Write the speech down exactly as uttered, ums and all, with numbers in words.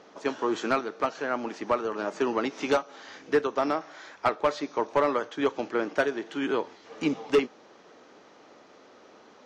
provisional del Plan General Municipal de Ordenación Urbanística de Totana, al cual se incorporan los estudios complementarios de estudios de